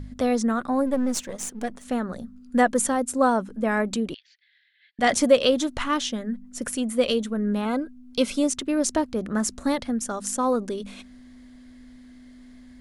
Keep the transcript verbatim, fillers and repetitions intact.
there is not only the mistress, but the family, that besides love there are duties, that to the age of passion succeeds the age when man, if he is to be respected, must plant himself solidly